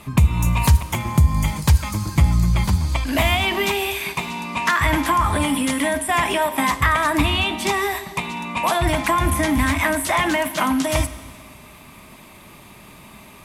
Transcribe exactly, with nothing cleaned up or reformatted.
Maybe I'm calling you to tell you that I need you. Will you come tonight and save me from this?